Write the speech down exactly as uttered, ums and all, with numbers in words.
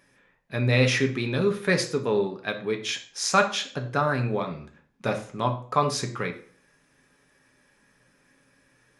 And there should be no festival at which such a dying one doth not consecrate.